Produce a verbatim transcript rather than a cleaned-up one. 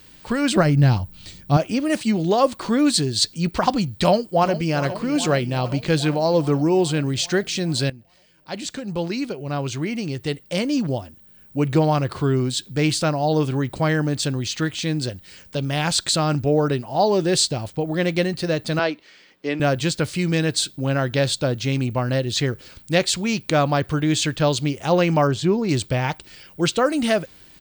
cruise right now. Uh, even if you love cruises, you probably don't want to be on a cruise right now because of all of the rules and restrictions. And I just couldn't believe it when I was reading it that anyone would go on a cruise based on all of the requirements and restrictions and the masks on board and all of this stuff. But we're going to get into that tonight in uh, just a few minutes when our guest, uh, Jamie Barnett, is here. Next week, uh, my producer tells me L A Marzulli is back. We're starting to have